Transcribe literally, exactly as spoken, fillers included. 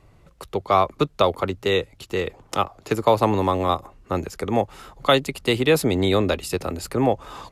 とかブッダを借りてきて、あ手塚治虫の漫画なんですけども借りてきて昼休みに読んだりしてたんですけども、